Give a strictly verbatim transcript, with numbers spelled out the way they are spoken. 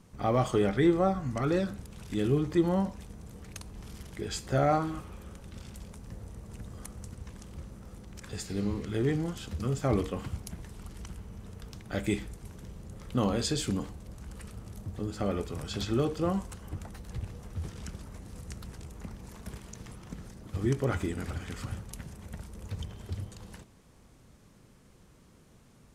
abajo y arriba, ¿vale? Y el último, que está... Este le, le vimos. ¿Dónde está el otro? Aquí. No, ese es uno. ¿Dónde estaba el otro? Ese es el otro. Lo vi por aquí, me parece que fue.